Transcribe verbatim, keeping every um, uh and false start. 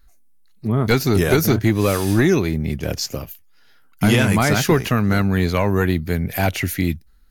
Wow. Those are the, yeah, those okay. are the people that really need that stuff. I yeah, mean, my exactly. short-term memory has already been atrophied